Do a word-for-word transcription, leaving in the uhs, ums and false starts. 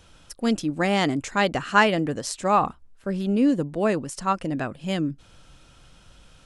Squinty ran and tried to hide under the straw, for he knew the boy was talking about him.